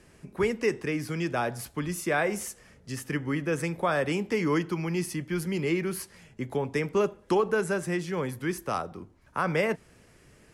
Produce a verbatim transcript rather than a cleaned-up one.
cinquenta e três unidades policiais distribuídas em quarenta e oito municípios mineiros e contempla todas as regiões do estado. A meta